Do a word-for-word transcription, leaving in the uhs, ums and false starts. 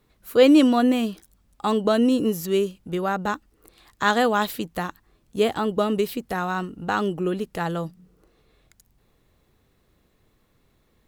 Fueni mɔ́nɛ ɔ́ŋgbɔn ní nzue bewaba arɛ́ wa fita yɛ́ ɔ́ŋgbɔn befita wam bá ŋglo líkalɔ.